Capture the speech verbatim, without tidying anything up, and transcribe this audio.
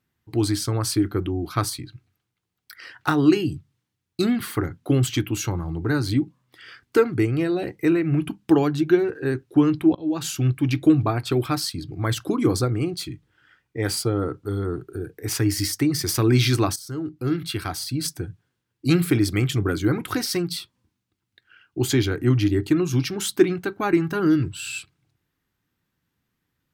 posição acerca do racismo. A lei infraconstitucional no Brasil também ela, ela é muito pródiga é, quanto ao assunto de combate ao racismo. Mas, curiosamente, essa, uh, essa existência, essa legislação antirracista, infelizmente no Brasil, é muito recente. Ou seja, eu diria que nos últimos trinta, quarenta anos.